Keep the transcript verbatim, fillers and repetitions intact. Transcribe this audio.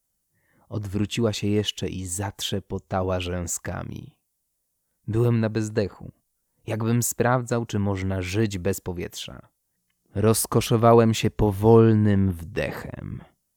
Odwróciła się jeszcze i zatrzepotała rzęskami. Byłem na bezdechu, jakbym sprawdzał, czy można żyć bez powietrza. Rozkoszowałem się powolnym wdechem.